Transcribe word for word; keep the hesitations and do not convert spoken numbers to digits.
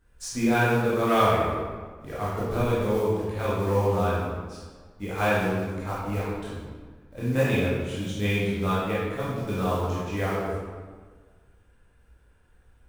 It's the island of Araria, the archipelago of the Calderon Islands, the island of Capiatu, and many others whose names have not yet come to the knowledge of geography.